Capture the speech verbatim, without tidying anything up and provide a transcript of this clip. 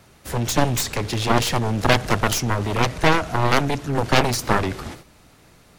Funcions que exigeixen un tracte personal directe en l'àmbit local històric.